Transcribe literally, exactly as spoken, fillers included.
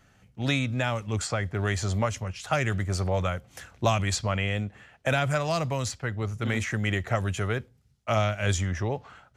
lead. Now it looks like the race is much, much tighter because of all that lobbyist money. And, and I've had a lot of bones to pick with the mainstream media coverage of it, uh, as usual.